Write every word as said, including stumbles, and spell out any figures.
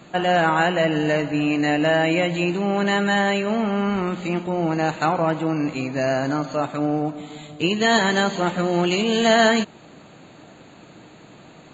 ولا على الذين لا يجدون ما ينفقون حرج إذا نصحوا إذا نصحوا لله